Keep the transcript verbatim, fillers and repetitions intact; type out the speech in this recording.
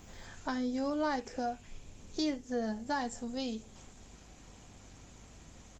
And you like it that way.